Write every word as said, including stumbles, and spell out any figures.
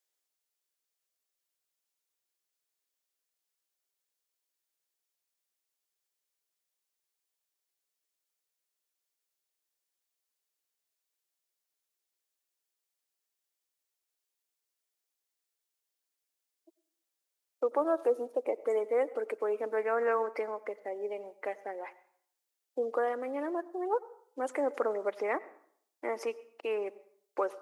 Supongo que sí sé que te refieres porque, por ejemplo, yo luego tengo que salir de mi casa a las cinco de la mañana más o menos, más que por universidad. Así que, pues,